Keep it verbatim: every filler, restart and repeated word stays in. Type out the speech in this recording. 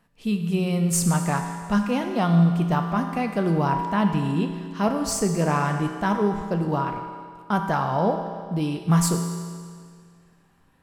higienis, maka pakaian yang kita pakai keluar tadi harus segera ditaruh keluar atau dimasuk.